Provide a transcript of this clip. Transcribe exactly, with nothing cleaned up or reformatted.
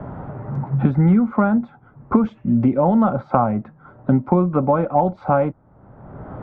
His new friend pushed the owner aside and pulled the boy outside.